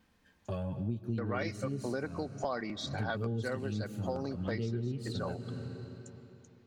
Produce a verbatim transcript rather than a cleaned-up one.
Uh, weekly the right releases, of political uh, parties to have observers at polling places is old.